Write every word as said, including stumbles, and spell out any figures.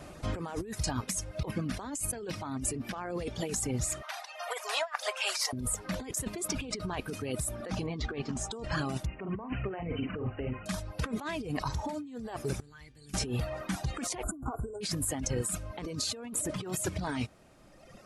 from our rooftops or from vast solar farms in faraway places. With new applications, like sophisticated microgrids that can integrate and store power from multiple energy sources, providing a whole new level of reliability, protecting population centers, and ensuring secure supply.